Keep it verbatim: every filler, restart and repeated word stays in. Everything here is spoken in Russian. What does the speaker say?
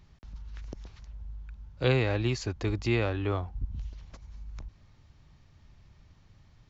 эй алиса ты где алле